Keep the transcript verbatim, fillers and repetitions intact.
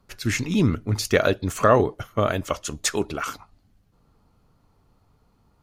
zwischen ihm und der alten Frau war einfach zum Totlachen.